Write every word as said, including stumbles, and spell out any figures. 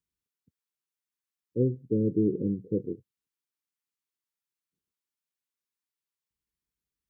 Is Daddy in trouble?